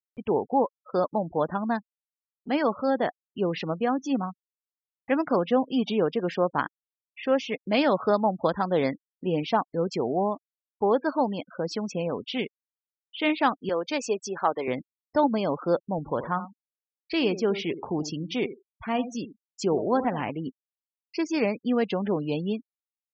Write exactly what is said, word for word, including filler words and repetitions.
躲过喝孟婆汤呢？没有喝的有什么标记吗？人们口中一直有这个说法，说是没有喝孟婆汤的人脸上有酒窝，脖子后面和胸前有痣，身上有这些记号的人都没有喝孟婆汤。这也就是苦情痣、胎记、酒窝的来历。这些人因为种种原因